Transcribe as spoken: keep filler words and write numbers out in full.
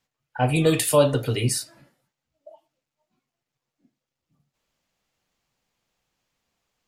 Have you notified the police?